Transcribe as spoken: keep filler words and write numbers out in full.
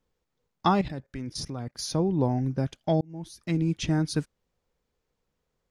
I had been slack so long that almost any chance of